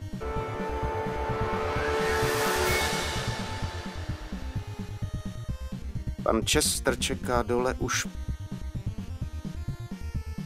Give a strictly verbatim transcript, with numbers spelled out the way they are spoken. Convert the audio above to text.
Pan Chester čeká dole už